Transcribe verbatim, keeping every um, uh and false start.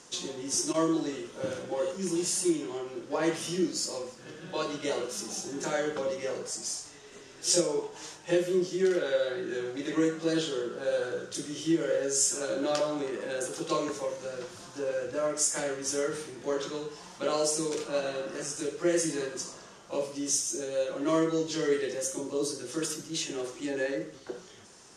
is normally uh, more easily seen on wide views of body galaxies, entire body galaxies. So having here, uh, with a great pleasure uh, to be here as uh, not only as a photographer of the, the Dark Sky Reserve in Portugal, but also uh, as the president of this uh, honorable jury that has composed the first edition of P N A.